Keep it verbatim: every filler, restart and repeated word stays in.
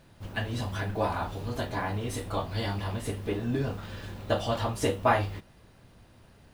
อันนี้สำคัญกว่าผมต้องจัดการอันนี้เสร็จก่อนพยายามทำให้เสร็จเป็นเรื่องแต่พอทำเสร็จไป